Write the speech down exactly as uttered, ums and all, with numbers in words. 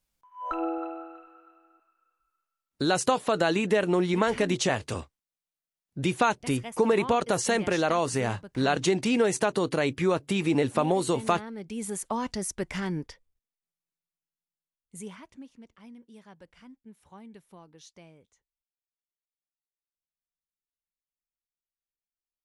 La stoffa da leader non gli manca di certo. Difatti, come riporta sempre la Rosea, l'argentino è stato tra i più attivi nel famoso fa... Sie hat mich mit einem ihrer bekannten Freunde vorgestellt.